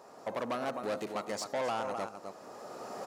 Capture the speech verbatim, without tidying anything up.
Oper banget buat dipakai sekolah atau